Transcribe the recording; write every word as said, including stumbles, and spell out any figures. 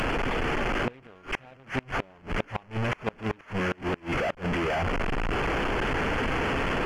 Later, Chad has been formed with the Communist Revolutionary League of India.